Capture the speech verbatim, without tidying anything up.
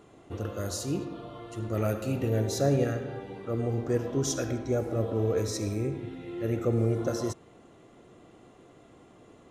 terkasih, jumpa lagi dengan saya, Romo Hubertus Aditya Prabowo S Y dari komunitas